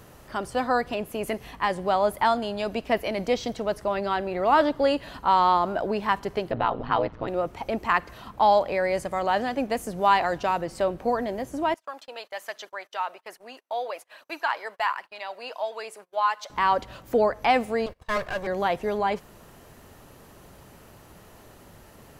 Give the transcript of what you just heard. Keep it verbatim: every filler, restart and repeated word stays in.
comes to the hurricane season as well as El Nino, because in addition to what's going on meteorologically, um, we have to think about how it's going to impact all areas of our lives. And I think this is why our job is so important, and this is why Storm Team eight does such a great job, because we always, we've got your back. You know, we always watch out for every part of your life. Your life